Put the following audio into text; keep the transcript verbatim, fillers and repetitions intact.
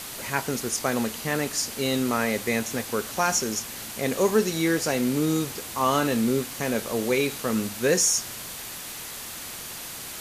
happens with spinal mechanics in my advanced neckwork classes. And over the years I moved on and moved kind of away from this